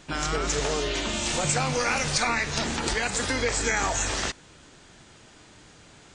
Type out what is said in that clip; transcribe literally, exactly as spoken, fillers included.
Watch out, we're out of time. We have to do this now.